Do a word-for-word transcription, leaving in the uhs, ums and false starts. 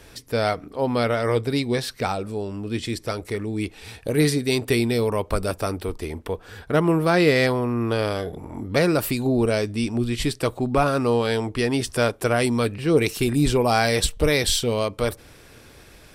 Omar Rodriguez Calvo, un musicista anche lui residente in Europa da tanto tempo. Ramon Valle è una bella figura di musicista cubano, è un pianista tra i maggiori che l'isola ha espresso a partire